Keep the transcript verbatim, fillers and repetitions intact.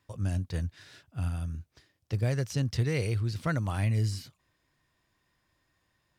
development. And um, the guy that's in today, who's a friend of mine, is